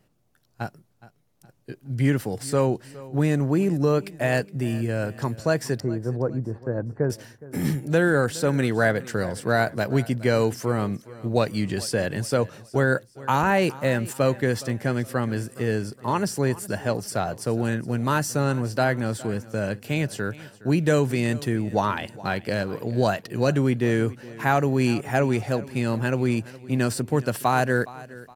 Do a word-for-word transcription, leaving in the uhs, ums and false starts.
Uh, Beautiful. So when we look at the uh, complexities of what you just said, because there are so many rabbit trails, right, that we could go from what you just said. And so where I am focused and coming from is, is honestly, it's the health side. So when, when my son was diagnosed with uh, cancer, we dove into why, like uh, what, what do we do? How do we, how do we help him? How do we, you know, support the fighter